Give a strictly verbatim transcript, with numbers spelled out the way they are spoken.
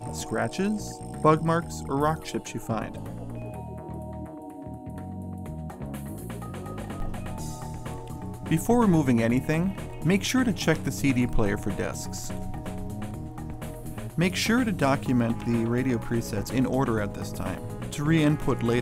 scratches, bug marks, or rock chips you find. Before removing anything, make sure to check the C D player for discs. Make sure to document the radio presets in order at this time, to re-input later.